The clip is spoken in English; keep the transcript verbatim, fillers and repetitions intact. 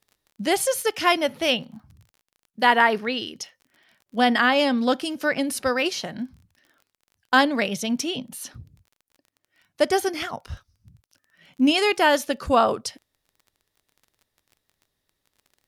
This is the kind of thing that I read when I am looking for inspiration on raising teens. That doesn't help. Neither does the quote,